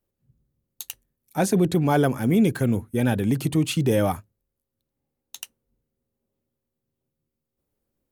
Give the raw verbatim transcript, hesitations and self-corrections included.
Asibitin Malam Aminu Kano yana da likitoci da yawa.